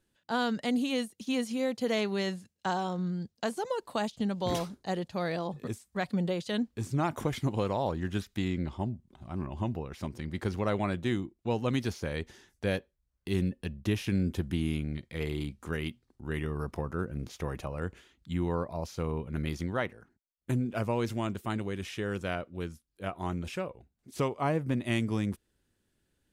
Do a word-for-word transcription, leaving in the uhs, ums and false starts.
Um, and he is he is here today with um, a somewhat questionable editorial it's, recommendation. It's not questionable at all. You're just being, hum- I don't know, humble or something. Because what I want to do, well, let me just say that in addition to being a great radio reporter and storyteller, you are also an amazing writer. And I've always wanted to find a way to share that with uh, on the show. So I have been angling